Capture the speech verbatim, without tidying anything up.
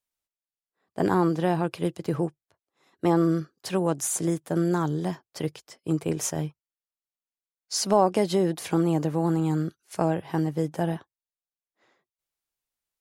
Den andra har krypit ihop med en trådsliten nalle tryckt intill sig. Svaga ljud från nedervåningen för henne vidare.